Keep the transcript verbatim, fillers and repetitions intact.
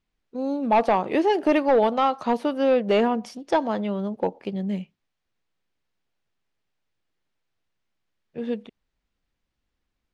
음 맞아. 요샌 그리고 워낙 가수들 내한 진짜 많이 오는 것 같기는 해. 요새